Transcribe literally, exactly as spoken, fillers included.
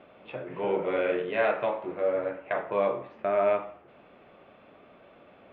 Chat with Go her. over, yeah, talk to her, help her out with stuff.